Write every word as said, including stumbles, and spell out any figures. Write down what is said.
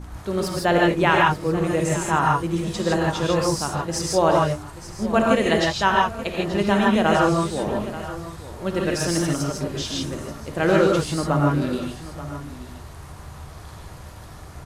Un ospedale pediatrico, l'università, l'edificio della Croce Rossa, le scuole, un quartiere della città è completamente raso al suolo. Molte persone sono state uccise e tra loro ci sono bambini.